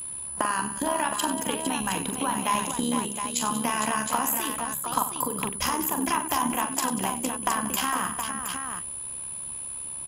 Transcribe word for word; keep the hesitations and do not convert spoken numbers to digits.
ตามเพื่อรับชมคลิปใหม่ๆทุกวันได้ที่ช่องดารากอสซิปขอบคุณทุกท่านสำหรับการรับชมและติดตามค่ะ